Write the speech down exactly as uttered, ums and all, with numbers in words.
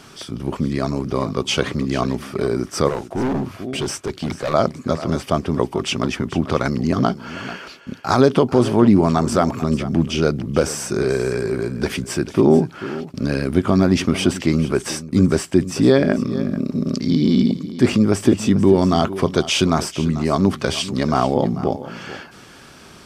z dwóch milionów do, do trzech milionów co roku przez te kilka lat. Natomiast w tamtym roku otrzymaliśmy półtora miliona. Ale to pozwoliło nam zamknąć budżet bez e, deficytu. E, wykonaliśmy wszystkie inwestycje i tych inwestycji było na kwotę trzynastu milionów, też nie mało, bo